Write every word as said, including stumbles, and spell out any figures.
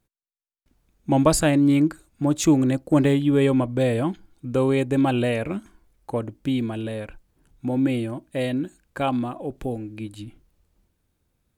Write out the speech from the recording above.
Mombasa en nying mochung' ne kuonde yueyo mabeyo, dho wedhe maler, kod pi maler, momiyo en kama opong' gi ji.